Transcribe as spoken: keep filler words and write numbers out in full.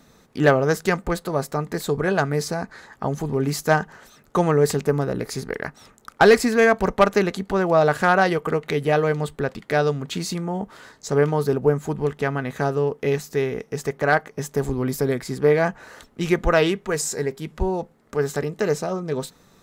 Y la verdad es que han puesto bastante sobre la mesa a un futbolista como lo es el tema de Alexis Vega. Alexis Vega por parte del equipo de Guadalajara, yo creo que ya lo hemos platicado muchísimo. Sabemos del buen fútbol que ha manejado este, este crack, este futbolista de Alexis Vega. Y que por ahí pues el equipo pues estaría interesado en negociar